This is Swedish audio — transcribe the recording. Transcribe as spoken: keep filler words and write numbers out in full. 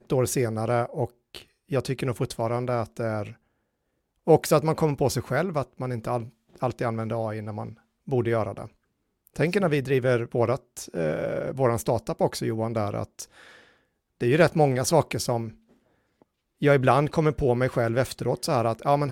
ett år senare, och jag tycker nog fortfarande att det är också att man kommer på sig själv att man inte all, alltid använder A I när man borde göra det. Tänk när vi driver vårat, eh, våran startup också, Johan, där att det är ju rätt många saker som jag ibland kommer på mig själv efteråt så här att ja, men